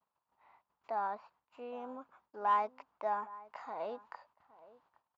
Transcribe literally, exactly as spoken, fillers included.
the stream like the cake